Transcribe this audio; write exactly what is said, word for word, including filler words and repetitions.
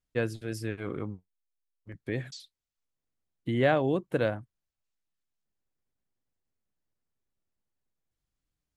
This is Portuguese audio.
e às vezes eu, eu me perco. E a outra,